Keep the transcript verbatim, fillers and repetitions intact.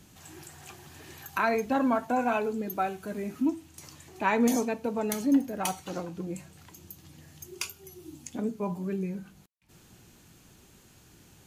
और इधर मटर आलू में बॉयल कर रही हूँ। टाइम होगा तो बनाऊंगी, नहीं तो रात को रख दूंगी। अभी पक गई।